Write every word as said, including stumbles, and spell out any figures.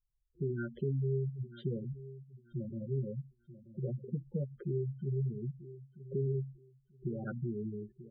ngat acel ngat aryo dok ki koti pyera abiro.